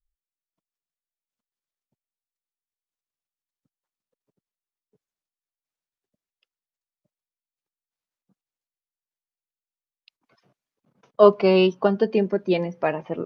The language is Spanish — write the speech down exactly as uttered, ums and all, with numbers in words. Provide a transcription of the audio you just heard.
Ok, ¿cuánto tiempo tienes para hacerlo?